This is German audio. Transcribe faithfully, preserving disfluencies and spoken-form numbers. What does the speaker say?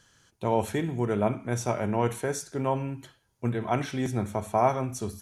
Daraufhin wurde Landmesser erneut festgenommen und im anschließenden Verfahren zu